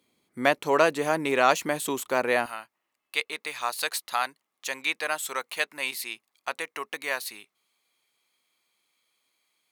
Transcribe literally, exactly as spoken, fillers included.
ਮੈਂ ਥੋੜ੍ਹਾ ਜਿਹਾ ਨਿਰਾਸ਼ ਮਹਿਸੂਸ ਕਰ ਰਿਹਾ ਹਾਂ ਕਿ ਇਤਿਹਾਸਕ ਸਥਾਨ ਚੰਗੀ ਤਰ੍ਹਾਂ ਸੁਰੱਖਿਅਤ ਨਹੀਂ ਸੀ ਅਤੇ ਟੁੱਟ ਗਿਆ ਸੀ।